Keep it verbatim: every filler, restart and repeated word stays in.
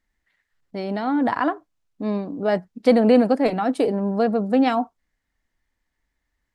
thì nó đã lắm. Ừ. Và trên đường đi mình có thể nói chuyện với với, với nhau.